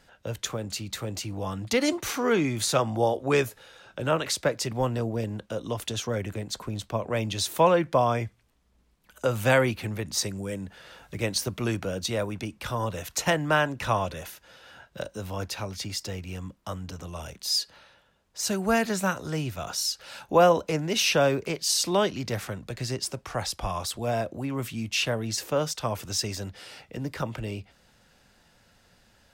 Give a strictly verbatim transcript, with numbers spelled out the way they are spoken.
of twenty twenty-one. Did improve somewhat with an unexpected one nil win at Loftus Road against Queen's Park Rangers, followed by a very convincing win against the Bluebirds. Yeah, we beat Cardiff, ten-man Cardiff at the Vitality Stadium under the lights. So where does that leave us? Well, in this show, it's slightly different because it's the Press Pass, where we review Cherry's first half of the season in the company